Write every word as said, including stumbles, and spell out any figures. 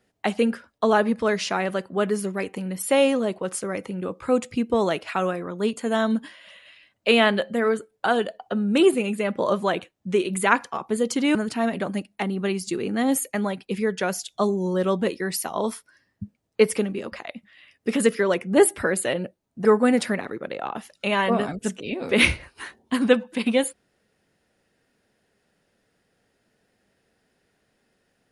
I think a lot of people are shy of like, what is the right thing to say? Like, what's the right thing to approach people? Like, how do I relate to them? And there was an amazing example of like the exact opposite to do. At the time, I don't think anybody's doing this. And like, if you're just a little bit yourself, it's going to be okay. Because if you're like this person, they're going to turn everybody off. And oh, the, big, the biggest